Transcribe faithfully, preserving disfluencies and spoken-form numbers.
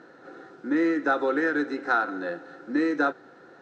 né da volere di carne, né da